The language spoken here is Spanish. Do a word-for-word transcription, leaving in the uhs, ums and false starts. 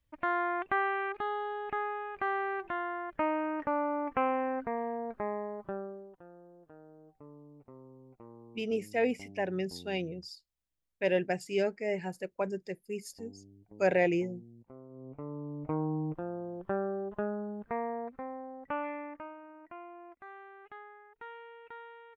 Viniste a visitarme en sueños, pero el vacío que dejaste cuando te fuiste fue realidad.